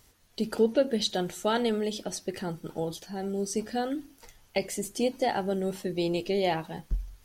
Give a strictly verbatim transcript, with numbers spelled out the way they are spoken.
Die Gruppe bestand vornehmlich aus bekannten Oldtime-Musikern, existierte aber nur für wenige Jahre.